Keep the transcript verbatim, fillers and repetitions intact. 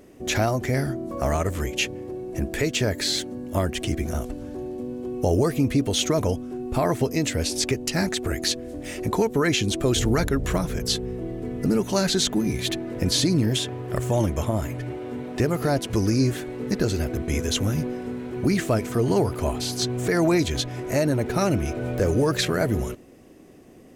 Childcare are out of reach, and paychecks aren't keeping up. While working people struggle, powerful interests get tax breaks, and corporations post record profits. The middle class is squeezed, and seniors are falling behind. Democrats believe it doesn't have to be this way. We fight for lower costs, fair wages, and an economy that works for everyone.